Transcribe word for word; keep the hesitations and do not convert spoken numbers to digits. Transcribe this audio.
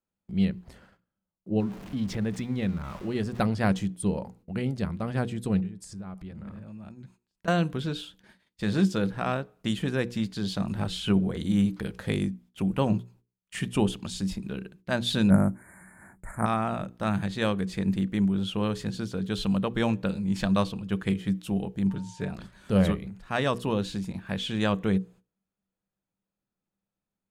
面，我以前的经验啊，我也是当下去做。我跟你讲，当下去做你就去吃大便啊。当然不是，显示者他的确在机制上他是唯一一个可以主动去做什么事情的人，但是呢，他当然还是要有个前提，并不是说显示者就什么都不用等，你想到什么就可以去做，并不是这样。对，他要做的事情还是要对